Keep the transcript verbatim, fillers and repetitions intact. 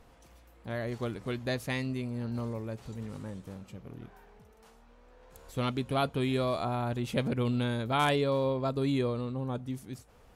Ragazzi, quel, quel defending non l'ho letto minimamente, non c'è per dire. Sono abituato io a ricevere un vai o vado io, non, non a dif